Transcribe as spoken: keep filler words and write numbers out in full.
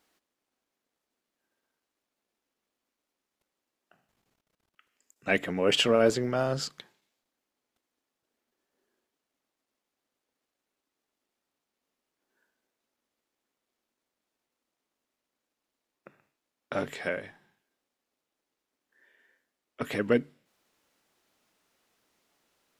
Like a moisturizing mask? Okay. Okay, but